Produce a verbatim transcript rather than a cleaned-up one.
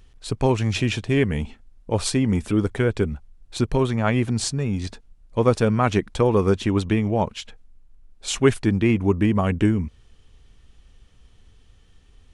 Supposing she should hear me, or see me through the curtain, supposing I even sneezed, or that her magic told her that she was being watched. Swift indeed would be my doom.